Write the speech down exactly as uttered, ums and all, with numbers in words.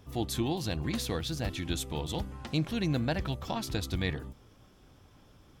Full tools and resources at your disposal, including the medical cost estimator.